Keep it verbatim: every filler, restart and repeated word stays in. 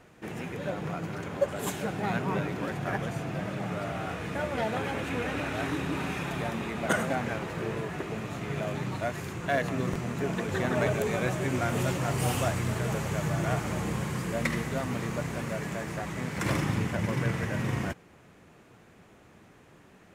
Jadi kita melaksanakan dari Polrestabes dan juga yang melibatkan seluruh fungsi lalu lintas, eh seluruh fungsi kepolisian baik dari Reskrim Lantas, Narkoba, Intel dan Gabara, dan juga melibatkan dari Saking seperti Satpol P P dan